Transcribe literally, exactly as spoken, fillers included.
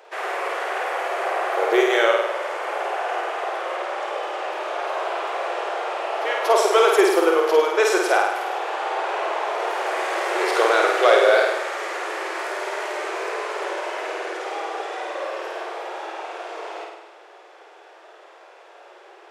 Fabinho. Few possibilities for Liverpool in this attack. He's gone out of play there.